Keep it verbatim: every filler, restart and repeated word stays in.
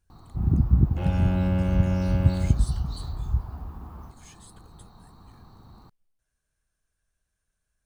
Wszystko, co było i wszystko, co będzie.